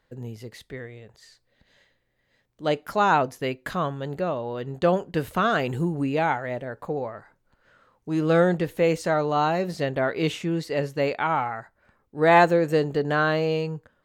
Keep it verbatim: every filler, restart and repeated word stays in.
in these experiences. Like clouds, they come and go and don't define who we are at our core. We learn to face our lives and our issues as they are, rather than denying